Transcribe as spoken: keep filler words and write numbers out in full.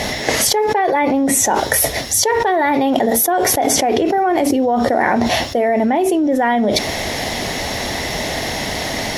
Struck by lightning socks. Struck by lightning are the socks that strike everyone as you walk around. They're an amazing design which